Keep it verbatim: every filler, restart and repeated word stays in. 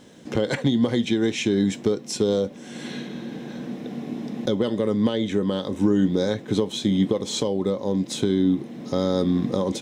any major issues, but uh, we haven't got a major amount of room there because obviously you've got to solder onto um, onto